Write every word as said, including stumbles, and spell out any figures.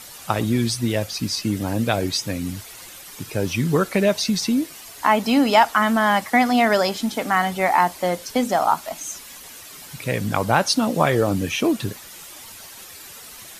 I use the F C C land values thing because you work at F C C? I do, yep. I'm uh, currently a relationship manager at the Tisdale office. Okay, now that's not why you're on the show today.